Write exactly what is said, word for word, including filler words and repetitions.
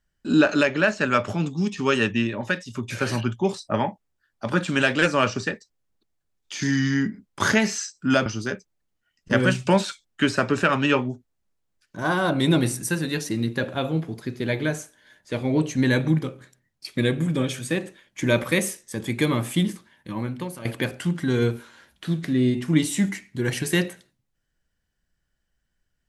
La, la glace, elle va prendre goût, tu vois. Il y a des... En fait, il faut que tu fasses un peu de course avant. Après, tu mets la glace dans la chaussette. Tu presses la chaussette. Et après, je Ouais. pense que ça peut faire un meilleur goût. Ah, mais non, mais ça, ça veut dire que c'est une étape avant pour traiter la glace. C'est-à-dire qu'en gros, tu mets la boule dans... tu mets la boule dans la chaussette, tu la presses, ça te fait comme un filtre, et en même temps, ça récupère toute le... toutes les... tous les sucs de la chaussette.